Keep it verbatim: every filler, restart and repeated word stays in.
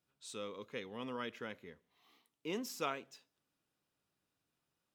So, okay, we're on the right track here. Insight